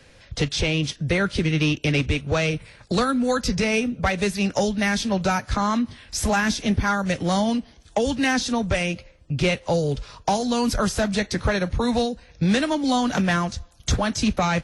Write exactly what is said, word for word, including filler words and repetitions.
to change their community in a big way. Learn more today by visiting oldnational.com slash empowerment loan. Old National Bank, get old. All loans are subject to credit approval. Minimum loan amount twenty-five